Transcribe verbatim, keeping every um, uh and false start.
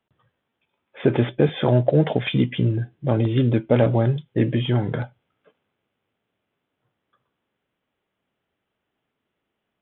Cette espèce se rencontre aux Philippines, dans les îles de Palawan et Busuanga.